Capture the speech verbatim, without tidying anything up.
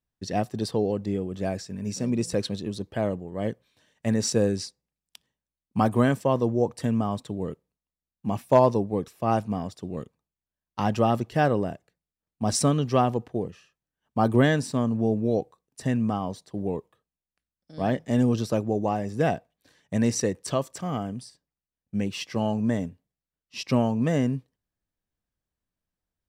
after this whole ordeal with Jackson, and he sent me this text message. It was a parable, right? And it says, my grandfather walked ten miles to work. My father worked five miles to work. I drive a Cadillac. My son will drive a Porsche. My grandson will walk ten miles to work, mm. right? And it was just like, well, why is that? And they said, tough times make strong men. Strong men